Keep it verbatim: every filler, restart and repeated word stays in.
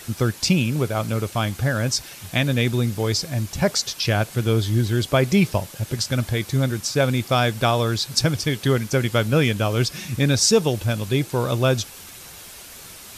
thirteen without notifying parents, and enabling voice and text chat for those users by default. Epic's going to pay two hundred seventy-five dollars, two hundred seventy-five million dollars in a civil penalty for alleged